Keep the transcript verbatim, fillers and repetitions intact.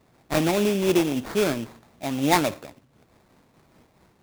and only needing insurance on one of them.